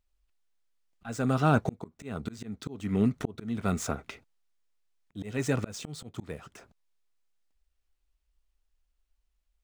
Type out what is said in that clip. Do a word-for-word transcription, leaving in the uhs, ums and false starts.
Azamara a concocté un deuxième tour du monde pour deux mille vingt-cinq. Les réservations sont ouvertes.